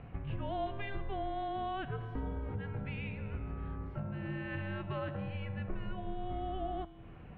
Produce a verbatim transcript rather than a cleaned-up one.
Jag vill vara som en vind, sväva i det blå.